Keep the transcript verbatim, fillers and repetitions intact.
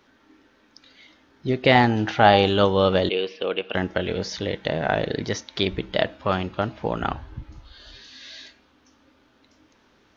You can try lower values or different values later. I'll just keep it at zero point one for now.